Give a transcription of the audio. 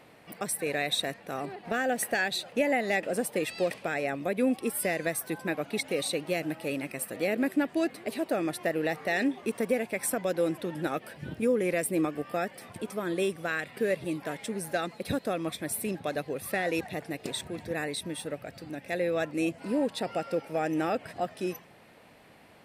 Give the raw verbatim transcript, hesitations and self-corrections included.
Asztélyra esett a választás. Jelenleg az asztélyi sportpályán vagyunk, itt szerveztük meg a kistérség gyermekeinek ezt a gyermeknapot. Egy hatalmas területen, itt a gyerekek szabadon tudnak jól érezni magukat. Itt van légvár, körhinta, csúszda, egy hatalmas nagy színpad, ahol felléphetnek és kulturális műsorokat tudnak előadni. Jó csapatok vannak, akik